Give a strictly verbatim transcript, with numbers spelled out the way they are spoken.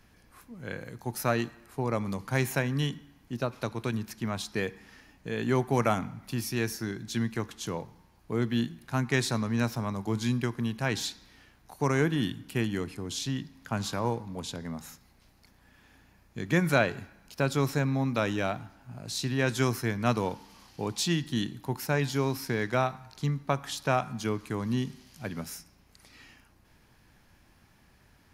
国際フォーラムの開催に至ったことにつきまして、楊光蘭 ティーシーエス 事務局長および関係者の皆様のご尽力に対し、心より敬意を表し、感謝を申し上げます。現在、北朝鮮問題やシリア情勢など、地域国際情勢が緊迫した状況にあります。